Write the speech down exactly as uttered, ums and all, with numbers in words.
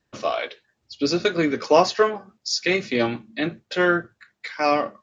specifically the claustrum, scaphium, intercar